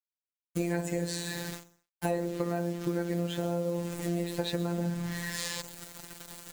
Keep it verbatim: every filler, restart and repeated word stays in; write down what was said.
Y gracias a Él por la lectura que nos ha dado en esta semana.